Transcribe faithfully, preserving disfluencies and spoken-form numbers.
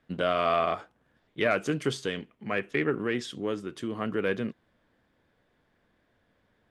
And uh, yeah, it's interesting. My favorite race was the two hundred. I didn't